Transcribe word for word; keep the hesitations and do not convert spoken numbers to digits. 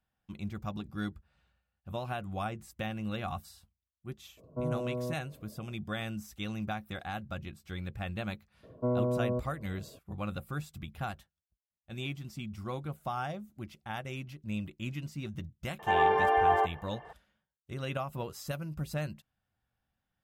Interpublic Group have all had wide-spanning layoffs, which, you know, makes sense with so many brands scaling back their ad budgets during the pandemic. Outside partners were one of the first to be cut. And the agency Droga five, which Ad Age named Agency of the Decade this past April, they laid off about seven percent.